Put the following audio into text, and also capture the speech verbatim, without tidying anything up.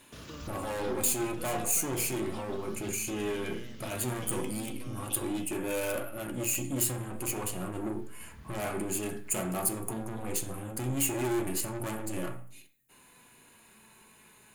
然后我是到了硕士以后，我就是本来是想走医，然后走医觉得呃医学医生不是我想要的路，后来我就是转到这个公共卫生，好像跟医学又有点相关这样。